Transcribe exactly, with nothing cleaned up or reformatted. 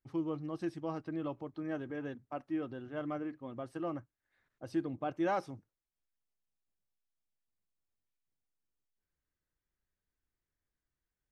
fútbol. No sé si vos has tenido la oportunidad de ver el partido del Real Madrid con el Barcelona. Ha sido un partidazo.